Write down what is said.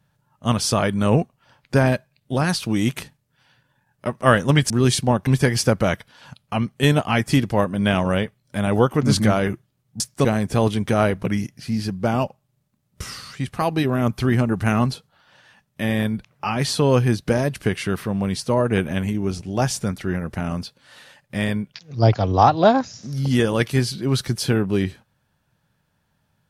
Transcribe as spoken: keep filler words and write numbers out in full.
on a side note, that last week, all right, let me really smart. Let me take a step back. I'm in an I T department now, right? And I work with this mm-hmm. guy, still guy, intelligent guy, but he, he's about, he's probably around three hundred pounds. And I saw his badge picture from when he started, and he was less than three hundred pounds. And like a lot less? Yeah, like his, it was considerably.